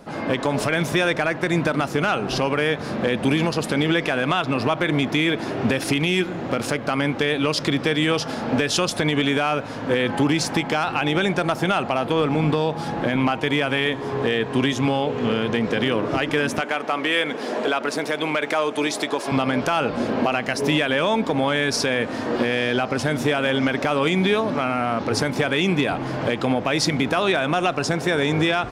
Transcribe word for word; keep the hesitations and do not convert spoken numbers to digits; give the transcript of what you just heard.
Eh, conferencia de carácter internacional sobre eh, turismo sostenible, que además nos va a permitir definir perfectamente los criterios de sostenibilidad eh, turística a nivel internacional para todo el mundo en materia de eh, turismo eh, de interior. Hay que destacar también la presencia de un mercado turístico fundamental para Castilla y León, como es eh, eh, la presencia del mercado indio, la presencia de India eh, como país invitado y además la presencia de India